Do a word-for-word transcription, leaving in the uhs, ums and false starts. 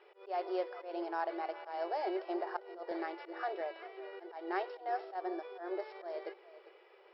The idea of creating an automatic violin came to Hupfield in nineteen hundred, and by nineteen oh seven the firm displayed the